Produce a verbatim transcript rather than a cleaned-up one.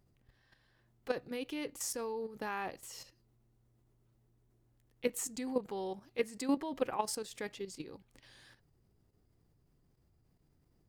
but make it so that it's doable. It's doable, but also stretches you.